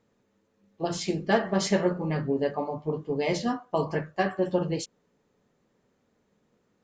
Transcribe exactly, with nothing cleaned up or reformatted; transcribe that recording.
La ciutat va ser reconeguda com a portuguesa pel Tractat de Tordesillas.